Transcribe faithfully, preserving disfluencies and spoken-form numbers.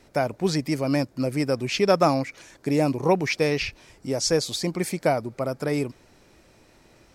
impactar positivamente na vida dos cidadãos, criando robustez e acesso simplificado para atrair